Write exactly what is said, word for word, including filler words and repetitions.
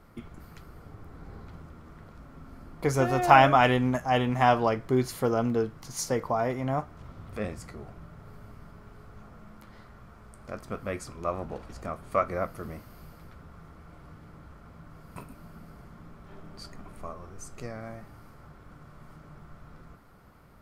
Because at the time I didn't I didn't have like boots for them to, to stay quiet, you know. Vinny's cool. That's what makes him lovable. He's gonna fuck it up for me. Just gonna follow this guy.